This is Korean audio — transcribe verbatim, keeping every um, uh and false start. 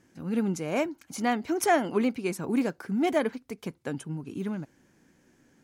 오늘의 문제. 지난 평창 올림픽에서 우리가 금메달을 획득했던 종목의 이름을